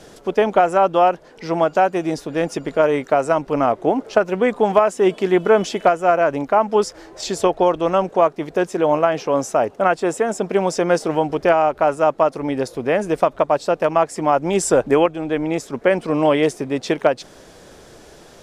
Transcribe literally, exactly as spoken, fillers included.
Putem caza doar jumătate din studenții pe care îi cazam până acum și a trebuit cumva să echilibrăm și cazarea din campus și să o coordonăm cu activitățile online și on-site. În acest sens, în primul semestru vom putea caza patru mii de studenți. De fapt, capacitatea maximă admisă de Ordinul de Ministru pentru noi este de circa